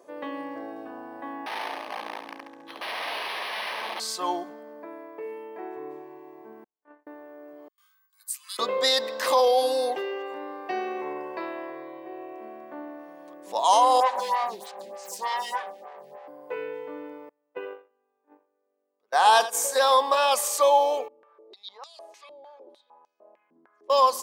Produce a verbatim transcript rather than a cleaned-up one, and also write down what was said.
So it's a little bit cold for all things, but I'd sell my soul and your soul for